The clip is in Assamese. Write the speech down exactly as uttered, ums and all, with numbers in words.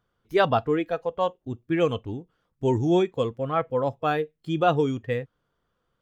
এতিয়া বাতৰি কাকতত উৎপীড়নতো পঢ়ুৱৈ কল্পনাৰ পৰশ পাই কি বা হৈ উঠে